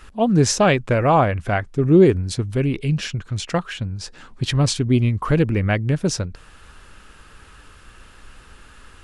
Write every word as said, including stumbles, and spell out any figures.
On this site there are, in fact, the ruins of very ancient constructions, which must have been incredibly magnificent.